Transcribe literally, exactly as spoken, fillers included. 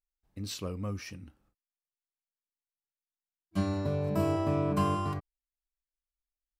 in slow motion.